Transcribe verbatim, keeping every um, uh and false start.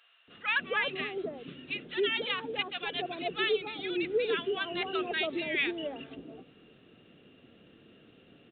Broad-minded. It's generally accepted by the believer in the unity and oneness of Nigeria.